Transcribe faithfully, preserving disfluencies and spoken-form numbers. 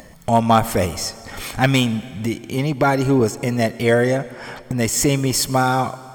on my face. I mean, the, anybody who was in that area, when they see me smile,